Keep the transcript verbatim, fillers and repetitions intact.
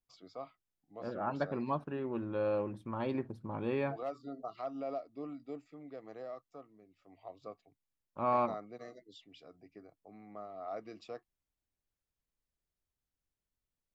مصري صح؟ آه، مصري عندك بورسعيد. المصري وال... والاسماعيلي في اسماعيليه. وغزل المحلة، لا دول دول فيهم جماهيرية أكتر من في محافظاتهم. احنا اه. عندنا هنا مش مش قد كده. هم عادل شك